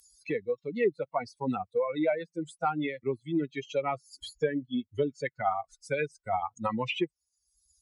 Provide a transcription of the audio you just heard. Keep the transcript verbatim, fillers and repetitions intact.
Welseckiego, to nie wiem co Państwo na to, ale ja jestem w stanie rozwinąć jeszcze raz wstęgi w L C K, w C S K A, na moście